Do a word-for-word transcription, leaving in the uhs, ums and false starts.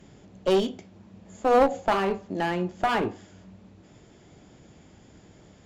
eight four five nine five.